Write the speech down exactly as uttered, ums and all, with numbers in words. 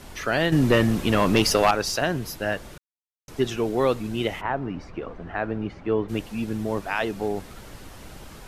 trend, then, you know, it makes a lot of sense that in the digital world you need to have these skills, and having these skills make you even more valuable